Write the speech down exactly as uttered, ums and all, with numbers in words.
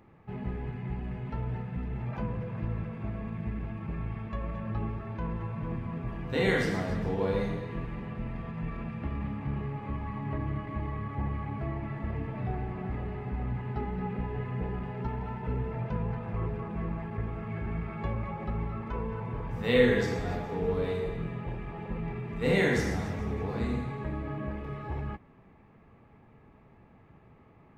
There's my boy. There's my boy. There's my boy.